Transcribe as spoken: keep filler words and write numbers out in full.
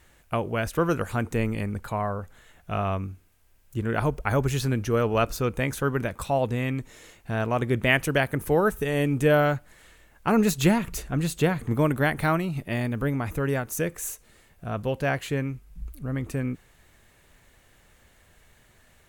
out west, wherever they're hunting in the car. Um, you know, I hope I hope it's just an enjoyable episode. Thanks for everybody that called in. Uh, a lot of good banter back and forth, and uh, I'm just jacked. I'm just jacked. I'm going to Grant County, and I'm bringing my thirty aught six, uh, bolt action, Remington.